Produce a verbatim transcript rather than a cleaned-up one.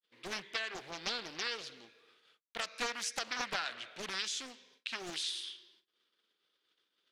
do Império Romano mesmo, para ter estabilidade. Por isso que os